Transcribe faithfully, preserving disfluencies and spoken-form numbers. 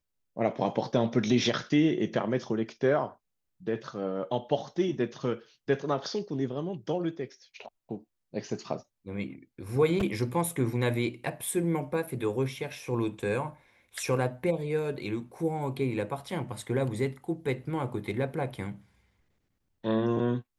voilà, pour apporter un peu de légèreté et permettre au lecteur d'être euh, emporté, d'être, d'être l'impression qu'on est vraiment dans le texte, je trouve, avec cette phrase. Non, mais vous voyez, je pense que vous n'avez absolument pas fait de recherche sur l'auteur, sur la période et le courant auquel il appartient, parce que là, vous êtes complètement à côté de la plaque, hein. Hum,